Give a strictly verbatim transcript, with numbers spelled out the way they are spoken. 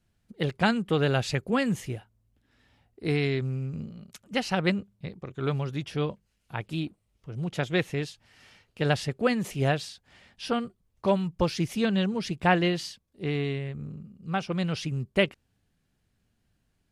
el canto de la secuencia. Eh, ya saben, eh, porque lo hemos dicho aquí pues muchas veces, que las secuencias son composiciones musicales eh, más o menos sin texto.